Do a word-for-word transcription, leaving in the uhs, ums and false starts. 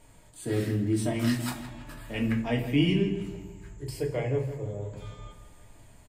certain design, and I feel it's a kind of uh,